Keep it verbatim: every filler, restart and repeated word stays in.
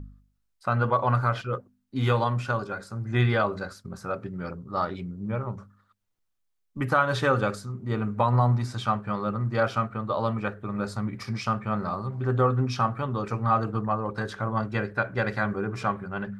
Sen de ba- ona karşı iyi olan bir şey alacaksın. Lilia alacaksın mesela, bilmiyorum. Daha iyi mi bilmiyorum ama. Bir tane şey alacaksın. Diyelim banlandıysa şampiyonların, diğer şampiyonu da alamayacak durumdaysan bir üçüncü şampiyon lazım. Bir de dördüncü şampiyon da çok nadir durumlarda ortaya çıkarman gereken, gereken böyle bir şampiyon. Hani